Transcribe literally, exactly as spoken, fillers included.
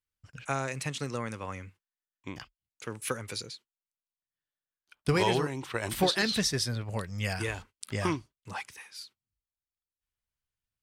Uh, intentionally lowering the volume mm. for for emphasis. The way lowering for emphasis. For emphasis is important. Yeah. Yeah. Yeah. Hmm. Like this.